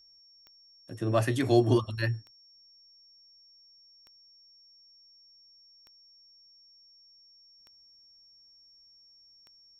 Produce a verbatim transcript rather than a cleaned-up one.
Tá tendo bastante roubo lá, né?